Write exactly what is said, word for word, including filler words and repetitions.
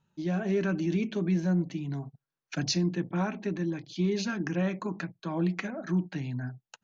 Era di rito bizantino, facente parte della Chiesa greco-cattolica rutena.